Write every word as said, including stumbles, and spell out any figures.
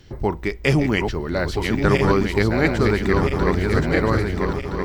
porque es un hecho, ¿verdad? Es un hecho de que los extranjeros